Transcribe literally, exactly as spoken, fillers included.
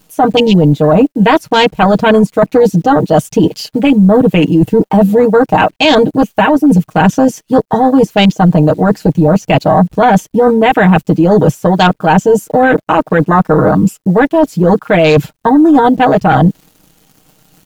something you enjoy? That's why Peloton instructors don't just teach. They motivate you through every workout. And with thousands of classes, you'll always find something that works with your schedule. Plus, you'll never have to deal with sold-out classes or awkward locker rooms. Workouts you'll crave, only on Peloton.